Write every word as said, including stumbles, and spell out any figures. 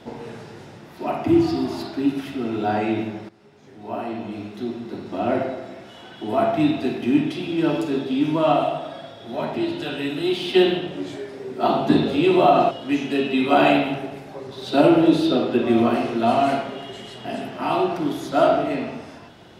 What is your spiritual life? Why we took the birth? What is the duty of the jiva? What is the relation of the jiva with the divine service of the divine Lord? And how to serve Him?